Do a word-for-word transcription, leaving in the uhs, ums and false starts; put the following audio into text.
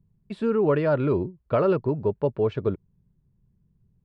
మైసూరు వడయార్లు కళలకు గొప్ప పోషకులు.